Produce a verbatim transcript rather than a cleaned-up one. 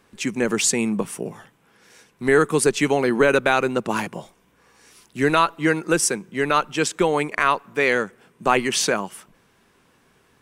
that you've never seen before. Miracles that you've only read about in the Bible. You're not, you're, listen, you're not just going out there by yourself.